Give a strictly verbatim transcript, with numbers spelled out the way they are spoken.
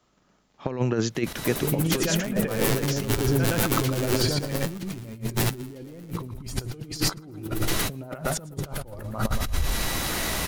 How long does it take to get to Oxford Street by taxi? Presentati come la versione degli alieni conquistatori Skrull, una razza mutaforma.